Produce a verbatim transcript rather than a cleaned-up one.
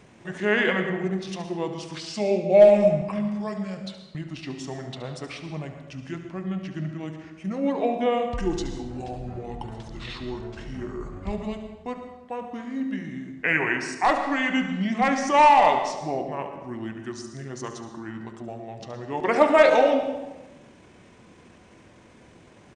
Okay, and I've been waiting to talk about this for so long. I'm pregnant. I made this joke so many times. Actually, when I do get pregnant, you're gonna be like, you know what, Olga? Go take a long walk off the short pier. And I'll be like, but my baby. Anyways, I've created knee-high socks. Well, not really, because knee-high socks were created like a long, long time ago. But I have my own